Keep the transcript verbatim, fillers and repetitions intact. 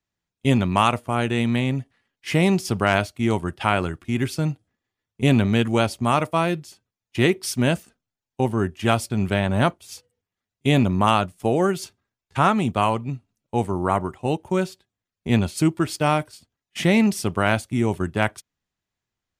In the Modified A Main, Shane Sabraski over Tyler Peterson. In the Midwest Modifieds, Jake Smith over Justin Van Epps. In the Mod fours, Tommy Bowden over Robert Holquist. In the Super Stocks, Shane Sabraski over Dex